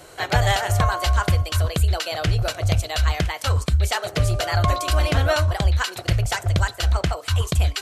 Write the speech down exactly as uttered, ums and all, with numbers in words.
My brothers from moms and pops didn't think so. They see no ghetto Negro projection of higher plateaus. Wish I was bougie, but not on thirteen twenty Monroe. But only pop music with the big shots, the glocks, and the po-po. Age ten.